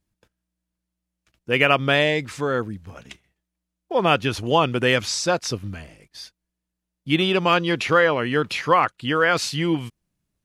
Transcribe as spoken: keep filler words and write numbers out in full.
They got a mag for everybody. Well, not just one, but they have sets of mags. You need them on your trailer, your truck, your S U V.